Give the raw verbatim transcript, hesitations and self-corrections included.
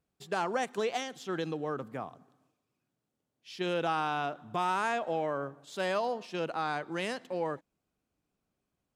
is directly answered in the Word of God. Should I buy or sell? Should I rent or